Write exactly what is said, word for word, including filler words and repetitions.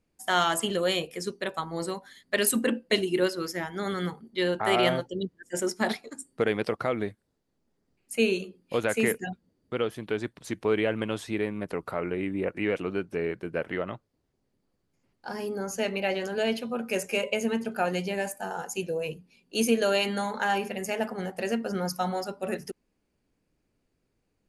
hasta Siloé, que es súper famoso, pero es súper peligroso, o sea, no, no, no, yo te diría Ah, no te metas a esos barrios. pero hay Metrocable. Sí, O sea sí que, está. pero sí, entonces sí, sí podría al menos ir en Metrocable y, ver- y verlos desde, desde arriba, ¿no? Ay, no sé, mira, yo no lo he hecho porque es que ese metrocable llega hasta Siloé. Y Siloé no, a diferencia de la Comuna trece, pues no es famoso por el